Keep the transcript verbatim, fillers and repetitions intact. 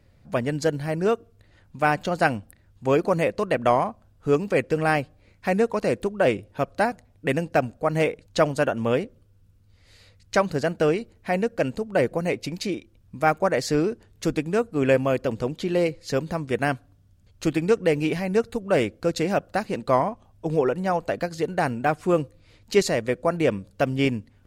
và nhân dân hai nước và cho rằng với quan hệ tốt đẹp đó, hướng về tương lai, hai nước có thể thúc đẩy hợp tác để nâng tầm quan hệ trong giai đoạn mới. Trong thời gian tới, hai nước cần thúc đẩy quan hệ chính trị và qua đại sứ, Chủ tịch nước gửi lời mời Tổng thống Chile sớm thăm Việt Nam. Chủ tịch nước đề nghị hai nước thúc đẩy cơ chế hợp tác hiện có, ủng hộ lẫn nhau tại các diễn đàn đa phương, chia sẻ về quan điểm, tầm nhìn,